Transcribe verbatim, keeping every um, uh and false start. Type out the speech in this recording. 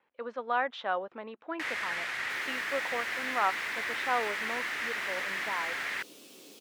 It was a large shell with many points upon it. These were coarse and rough, but the shell was most beautiful inside.